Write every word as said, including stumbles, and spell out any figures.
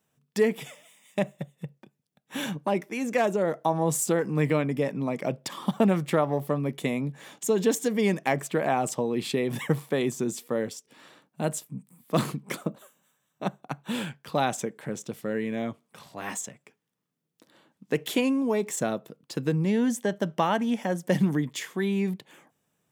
dickhead. Like, these guys are almost certainly going to get in, like, a ton of trouble from the king. So just to be an extra asshole, he shaved their faces first. That's fun. Classic Christopher, you know? Classic. The king wakes up to the news that the body has been retrieved